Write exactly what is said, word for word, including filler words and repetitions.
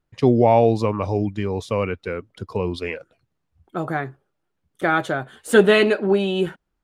walls on the whole deal started to to close in. Okay, gotcha. So then we